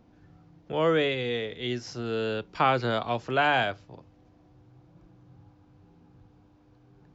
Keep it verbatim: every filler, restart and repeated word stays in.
Worry is part of life.